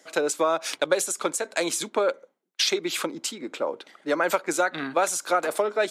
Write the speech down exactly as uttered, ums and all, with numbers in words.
Das war, dabei ist das Konzept eigentlich super schäbig von E T geklaut. Die haben einfach gesagt, mhm. was ist gerade erfolgreich?